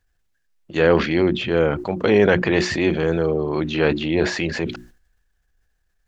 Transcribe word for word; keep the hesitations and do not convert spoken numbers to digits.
E aí eu vi o dia, acompanhei, né? Cresci vendo o dia a dia, assim, sempre